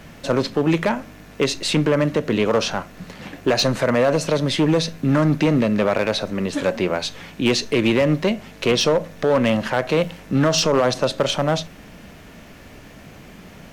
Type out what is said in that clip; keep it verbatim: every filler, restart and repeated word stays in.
La salud pública es simplemente peligrosa. Las enfermedades transmisibles no entienden de barreras administrativas y es evidente que eso pone en jaque no solo a estas personas,